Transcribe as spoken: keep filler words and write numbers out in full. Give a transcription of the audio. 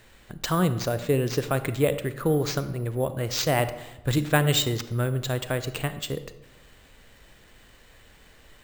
At times I feel as if I could yet recall something of what they said, but it vanishes the moment I try to catch it.